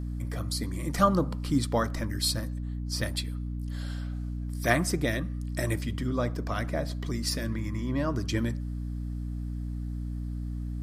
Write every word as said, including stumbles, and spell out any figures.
and come see me. And tell them the Keys bartender sent, sent you. Thanks again. And if you do like the podcast, please send me an email, the Jim at